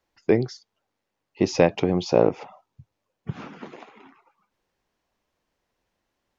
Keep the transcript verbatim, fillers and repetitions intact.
things, he said to himself.